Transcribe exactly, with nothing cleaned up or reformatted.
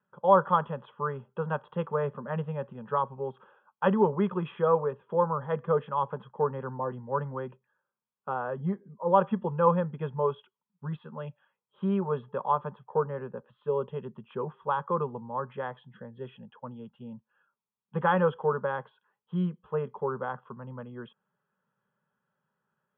All our content's free. Doesn't have to take away from anything at the Undroppables. I do a weekly show with former head coach and offensive coordinator Marty Morningwig. Uh, you, a lot of people know him because most recently he was the offensive coordinator that facilitated the Joe Flacco to Lamar Jackson transition in twenty eighteen. The guy knows quarterbacks. He played quarterback for many, many years.